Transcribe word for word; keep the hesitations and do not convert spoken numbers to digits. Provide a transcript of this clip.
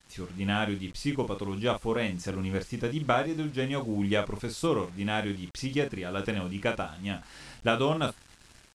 ordinario di psicopatologia forense all'Università di Bari, ed Eugenio Aguglia, professore ordinario di psichiatria all'Ateneo di Catania. La donna